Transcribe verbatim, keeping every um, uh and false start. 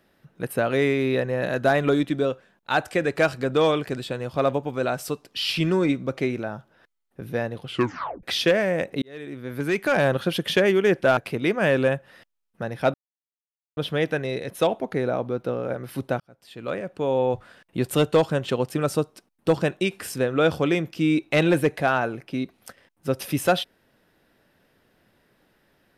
לצערי, אני עדיין לא יוטיובר עד כדי כך גדול, כדי שאני אוכל לבוא פה ולעשות שינוי בקהילה. ואני חושב, כש... וזה יקרה, אני חושב שכשיהיו לי את הכלים האלה, ואני חד משמעית, אני אצור פה קהילה הרבה יותר מפותחת, שלא יהיה פה יוצרי תוכן שרוצים לעשות תוכן X, והם לא יכולים כי אין לזה קהל, כי זו תפיסה ש...